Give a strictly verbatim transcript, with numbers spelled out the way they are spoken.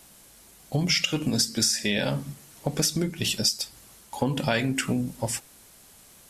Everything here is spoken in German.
Umstritten ist bisher, ob es möglich ist, Grundeigentum auf